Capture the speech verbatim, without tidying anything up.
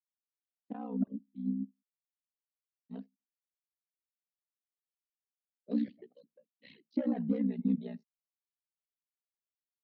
Ciao, merci. Merci. Tu es la bienvenue, bien